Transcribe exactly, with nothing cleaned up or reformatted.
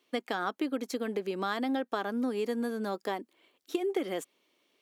കാപ്പി കുടിച്ചുകൊണ്ട് വിമാനങ്ങൾ പറന്നുയരുന്നത് നോക്കാൻ എന്ത് രസം!